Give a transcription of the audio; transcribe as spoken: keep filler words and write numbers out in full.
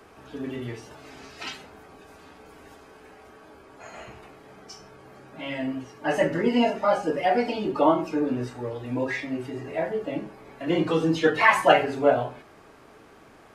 Kim bilir years. And I said breathing is a process of everything you've gone through in this world, emotionally, physically, everything. And then it goes into your past life as well.